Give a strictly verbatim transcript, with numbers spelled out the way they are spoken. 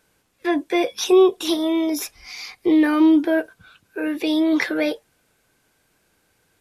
The book contains a number of incorrect